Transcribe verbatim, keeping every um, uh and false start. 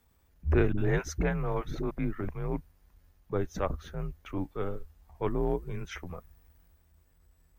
The lens can also be removed by suction through a hollow instrument.